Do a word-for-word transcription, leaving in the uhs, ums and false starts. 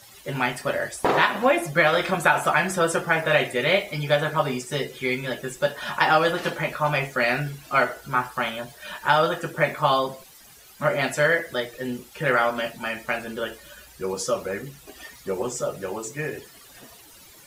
in my Twitter. So that voice barely comes out, so I'm so surprised that I did it, and you guys are probably used to hearing me like this, but I always like to prank call my friend, or my friend. I always like to prank call or answer, like, and kid around with my, my friends and be like, yo, what's up, baby? Yo, what's up? Yo, what's good?